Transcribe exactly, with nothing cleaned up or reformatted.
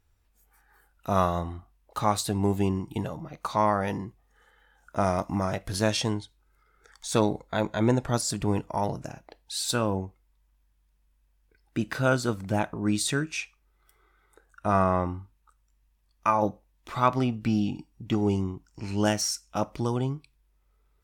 um, cost of moving, you know, my car and uh, my possessions. So I'm, I'm in the process of doing all of that. So because of that research, um, I'll probably be doing less uploading